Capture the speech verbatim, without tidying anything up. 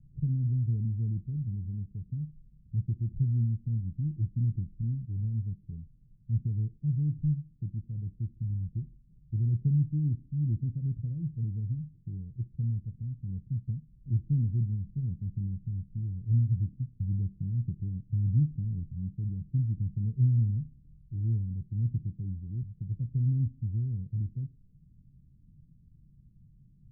extrêmement bien réalisé à l'époque, dans les années soixante, mais qui était très vieillissant du coup, et qui n'était plus aux normes actuelles. Donc il y avait avant tout cette histoire d'accessibilité. Il y avait la qualité aussi, le confort de travail pour les agents, qui est extrêmement important, on l'a tout le temps. Et puis on avait bien sûr la consommation aussi énergétique du bâtiment, qui était un gouffre, hein, avec une série d'articles qui consommait énormément, et un bâtiment qui n'était pas isolé. C'était pas tellement le sujet à l'époque.